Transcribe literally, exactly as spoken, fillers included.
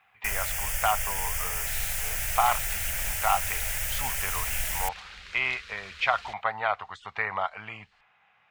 Avete ascoltato eh, parti di puntate sul terrorismo e eh, ci ha accompagnato questo tema lì